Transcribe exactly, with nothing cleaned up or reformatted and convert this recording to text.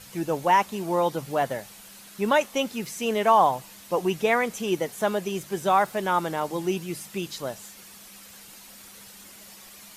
through the wacky world of weather. You might think you've seen it all, but we guarantee that some of these bizarre phenomena will leave you speechless.